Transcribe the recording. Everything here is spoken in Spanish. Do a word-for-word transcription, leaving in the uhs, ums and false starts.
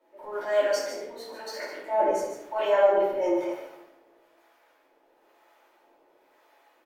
El conjunto de los crepúsculos tropicales es boreal o diferente.